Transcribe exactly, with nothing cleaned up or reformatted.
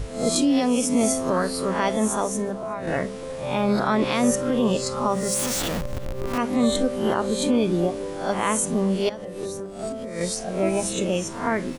The two youngest Miss Thorpes were by themselves in the parlor, and on Anne's quitting it to call her sister, Catherine took the opportunity of asking the other for some particulars of their yesterday's party.